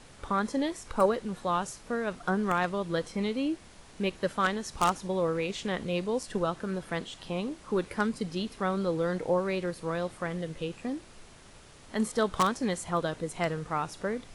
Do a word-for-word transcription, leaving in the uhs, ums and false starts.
Pontanus, poet and philosopher of unrivaled Latinity, make the finest possible oration at Naples to welcome the French king, who would come to dethrone the learned orator's royal friend and patron? And still Pontanus held up his head and prospered.